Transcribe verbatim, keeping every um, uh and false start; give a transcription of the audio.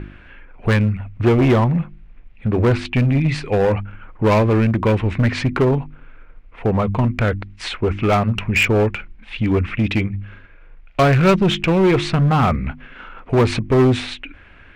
When very young, in the West Indies, or rather in the Gulf of Mexico, for my contacts with land were short, few and fleeting, I heard the story of some man who was supposed